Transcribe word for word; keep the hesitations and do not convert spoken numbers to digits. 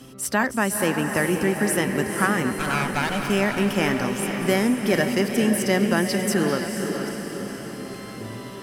Start by saving thirty-three percent with Prime on our body care and candles. Then get a fifteen stem bunch of tulips.